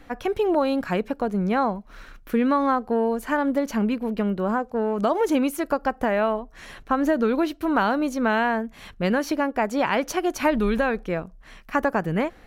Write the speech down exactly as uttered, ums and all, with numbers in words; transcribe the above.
캠핑 모임 가입했거든요. 불멍하고 사람들 장비 구경도 하고 너무 재밌을 것 같아요. 밤새 놀고 싶은 마음이지만 매너 시간까지 알차게 잘 놀다 올게요. 카더가든의